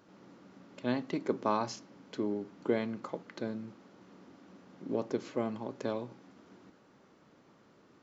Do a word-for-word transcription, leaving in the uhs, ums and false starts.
Can I Take A Bus to Grand Copthorne Waterfront Hotel